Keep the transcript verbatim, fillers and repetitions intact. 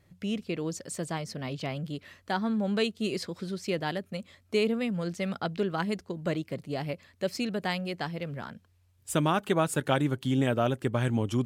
पीर के रोज़ सज़ाएं सुनाई जाएंगी। ताहम मुंबई की इस खुसूसी अदालत ने तेरहवें मुलजिम अब्दुल वाहिद को बरी कर दिया है। तफसील बताएंगे ताहिर इमरान। समाअत के बाद सरकारी वकील ने अदालत के बाहर मौजूद